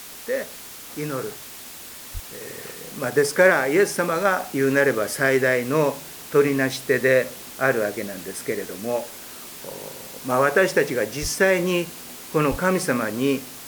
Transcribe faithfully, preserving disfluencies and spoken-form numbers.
で祈る、えーまあ、ですからイエス様が言うなれば最大の取りなし手であるわけなんですけれども、まあ、私たちが実際にこの神様に